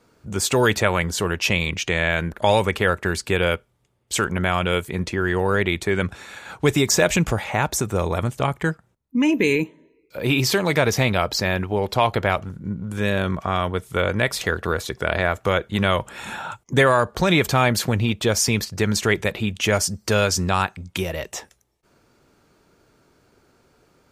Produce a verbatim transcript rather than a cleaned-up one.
the storytelling sort of changed, and all of the characters get a certain amount of interiority to them, with the exception perhaps of the eleventh Doctor. Maybe. He certainly got his hang-ups, and we'll talk about them uh, with the next characteristic that I have. But, you know, there are plenty of times when he just seems to demonstrate that he just does not get it.